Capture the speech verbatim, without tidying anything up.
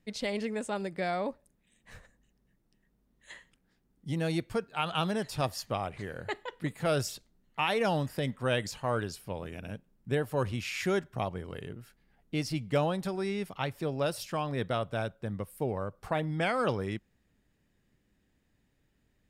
Are you changing this on the go? You know, you put, I'm, I'm in a tough spot here because I don't think Greg's heart is fully in it. Therefore, he should probably leave. Is he going to leave? I feel less strongly about that than before, primarily